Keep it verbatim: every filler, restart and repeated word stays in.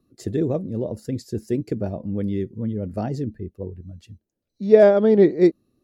to do, haven't you? A lot of things to think about, and when you when you're advising people, I would imagine. Yeah, I mean, it, it